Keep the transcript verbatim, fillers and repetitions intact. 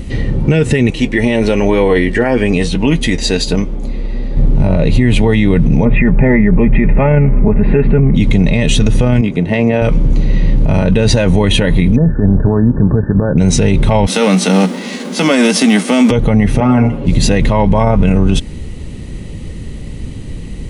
Another thing to keep your hands on the wheel while you're driving is the Bluetooth system. Uh, here's where you would, once you pair your Bluetooth phone with the system, you can answer the phone, you can hang up. Uh, it does have voice recognition to where you can push a button and say, call so-and-so. Somebody that's in your phone book on your phone, you can say, call Bob, and it'll just